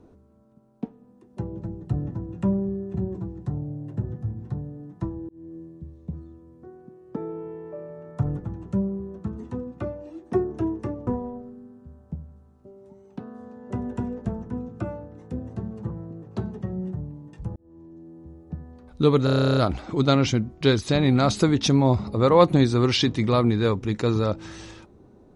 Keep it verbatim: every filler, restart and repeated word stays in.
Dobar dan. U današnjoj jazz sceni nastavit ćemo, a verovatno i završiti glavni deo prikaza